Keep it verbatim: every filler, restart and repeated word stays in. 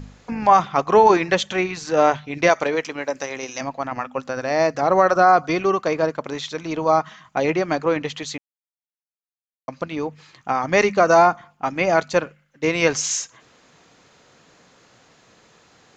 Agro industries India private limited ಅಂತ ಹೇಳಿ ನೇಮಕವನ್ನು ಮಾಡ್ಕೊಳ್ತಾ ಇದ್ದಾರೆ. ಧಾರವಾಡದ ಬೇಲೂರು ಕೈಗಾರಿಕಾ ಪ್ರದೇಶದಲ್ಲಿ ಇರುವ ಎಡಿಎಂ ಅಗ್ರೋ ಇಂಡಸ್ಟ್ರೀಸ್ ಕಂಪನಿಯು ಅಮೆರಿಕಾದ ಮೇ ಆರ್ಚರ್ ಡೇನಿಯಲ್ಸ್